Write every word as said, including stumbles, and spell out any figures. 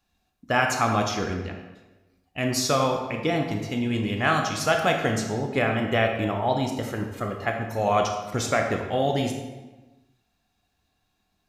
That's how much you're in debt. And so, again, continuing the analogy. So that's my principle. Okay, I'm in debt, you know, all these different, from a technological perspective, all these